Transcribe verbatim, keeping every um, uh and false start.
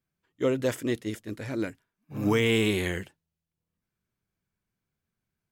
Gör det definitivt inte heller. Weird.